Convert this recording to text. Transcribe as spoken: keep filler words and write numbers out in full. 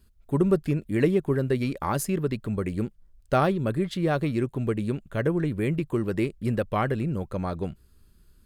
குடும்பத்தின் இளைய குழந்தையை ஆசீர்வதிக்கும்படியும் தாய் மகிழ்ச்சியாக இருக்கும்படியும் கடவுளை வேண்டிக் கொள்வதே இந்தப் பாடலின் நோக்கமாகும்.